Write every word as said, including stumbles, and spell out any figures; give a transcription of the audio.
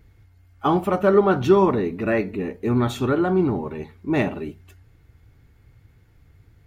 Ha un fratello maggiore, Greg, e una sorella minore, Merritt.